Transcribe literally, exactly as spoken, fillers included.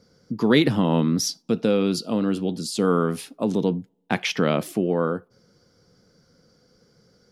great homes, but those owners will deserve a little extra for